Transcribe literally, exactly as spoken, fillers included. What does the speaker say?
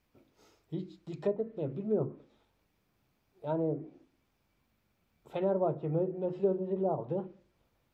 Hiç dikkat etmiyor. Bilmiyorum. Yani Fenerbahçe Mesut Özil'i aldı.